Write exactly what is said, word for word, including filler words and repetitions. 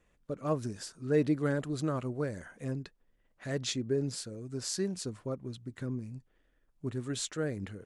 But of this Lady Grant was not aware, and, had she been so, the sense of what was becoming would have restrained her.